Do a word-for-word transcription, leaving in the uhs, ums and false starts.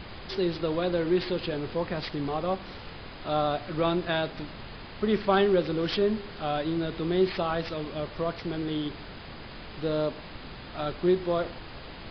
This is the weather research and forecasting model uh, run at pretty fine resolution uh, in a domain size of approximately the uh, grid board